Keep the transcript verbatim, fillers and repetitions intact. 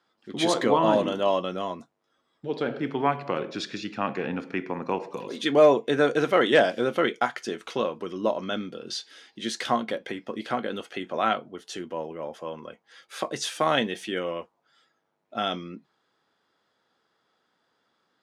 It would just why, go why? on and on and on. What don't people like about it? Just because you can't get enough people on the golf course? Well, it's a, it's a very yeah, it's a very active club with a lot of members. You just can't get people. You can't get enough people out with two ball golf only. It's fine if you're, um,